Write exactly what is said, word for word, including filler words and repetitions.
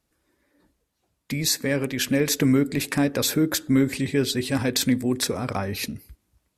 Dies wäre die schnellste Möglichkeit, das höchstmögliche Sicherheitsniveau zu erreichen.